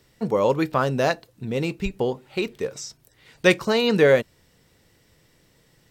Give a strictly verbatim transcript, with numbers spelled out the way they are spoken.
In the world, we find that many people hate this. They claim they're